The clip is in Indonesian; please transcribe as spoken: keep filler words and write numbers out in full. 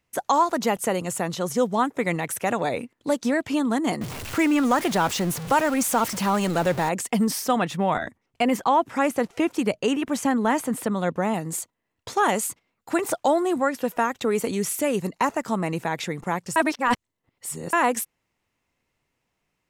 It's all the jet-setting essentials you'll want for your next getaway, like European linen, premium luggage options, buttery soft Italian leather bags, and so much more. And is all priced at fifty to eighty percent less than similar brands. Plus, Quince only works with factories that use safe and ethical manufacturing practices. Bags.